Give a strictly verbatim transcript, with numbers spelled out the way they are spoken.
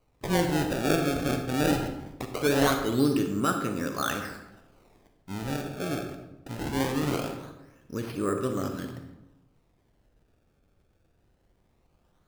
Pleasant that living transformation. But clear out the wounded muck in your life. With your beloved.